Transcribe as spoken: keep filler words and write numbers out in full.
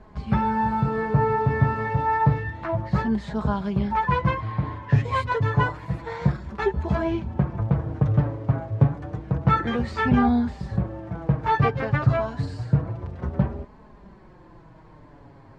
Ce ne sera rien, juste pour faire du bruit. Le silence est atroce.